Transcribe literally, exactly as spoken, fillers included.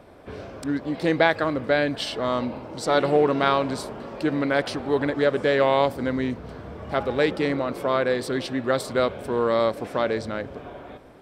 You, you came back on the bench, um, decided to hold him out and just give him an extra. We're gonna, we have a day off, and then we have the late game on Friday, so he should be rested up for uh, for Friday's night.